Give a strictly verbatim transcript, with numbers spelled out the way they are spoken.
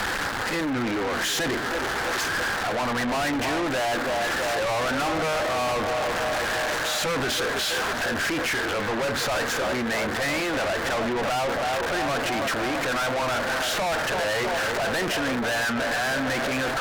in New York City. I want to remind you that there are a number of services and features of the websites that we maintain that I tell you about pretty much each week, and I want to start today by mentioning them and making a